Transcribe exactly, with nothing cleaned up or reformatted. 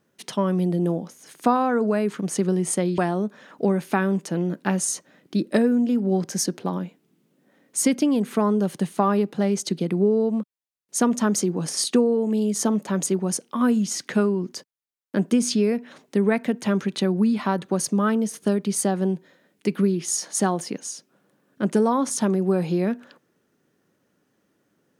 time in the north, far away from civilization, well or a fountain as the only water supply. Sitting in front of the fireplace to get warm, sometimes it was stormy, sometimes it was ice cold. And this year, the record temperature we had was minus thirty-seven degrees Celsius. And the last time we were here